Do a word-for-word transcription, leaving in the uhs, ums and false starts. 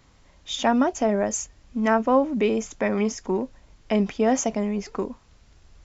Shamah Terrace Naval Base Primary School and Peirce Secondary School